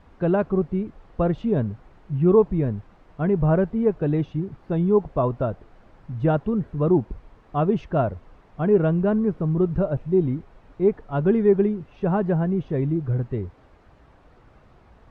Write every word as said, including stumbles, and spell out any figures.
कलाकृती Persian, European आणि भारतीय कलेशी संयोग पावतात, ज्यातून स्वरूप, आविष्कार आणि रंगांनी समृद्ध असलेली एक आगळीवेगळी शहाजहानी शैली घडते.